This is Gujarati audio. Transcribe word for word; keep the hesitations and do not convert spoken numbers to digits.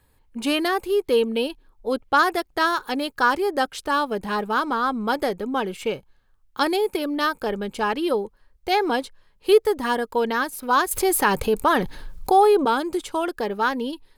જેનાથી તેમને ઉત્પાદકતા અને કાર્યદક્ષતા વધારવામાં મદદ મળશે અને તેમના કર્મચારીઓ તેમજ હિતધારકોના સ્વાસ્થ્ય સાથે પણ કોઈ બાંધછોડ કરવાની